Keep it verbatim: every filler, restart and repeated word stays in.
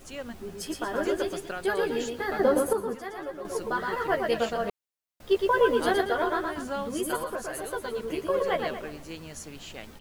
проведения совещаний.